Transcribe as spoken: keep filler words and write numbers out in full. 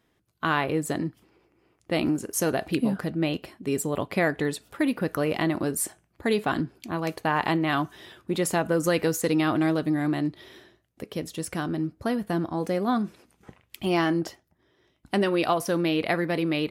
eyes and things so that people yeah. could make these little characters pretty quickly. And it was pretty fun. I liked that. And now we just have those Legos sitting out in our living room and the kids just come and play with them all day long. And and then we also made, everybody made